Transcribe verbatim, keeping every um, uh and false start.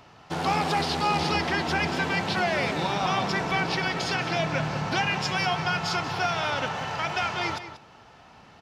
Bottas Smarslick who takes the victory. Wow. Martin Vaculik second, then it's Leon Madsen third, and that means